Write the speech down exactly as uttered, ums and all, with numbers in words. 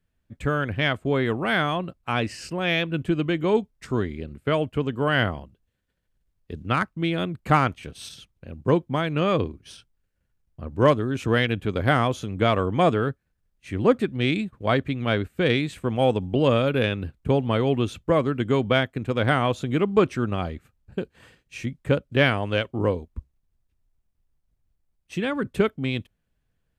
turned halfway around, I slammed into the big oak tree and fell to the ground. It knocked me unconscious and broke my nose. My brothers ran into the house and got our mother. She looked at me, wiping my face from all the blood, and told my oldest brother to go back into the house and get a butcher knife. She cut down that rope. She never took me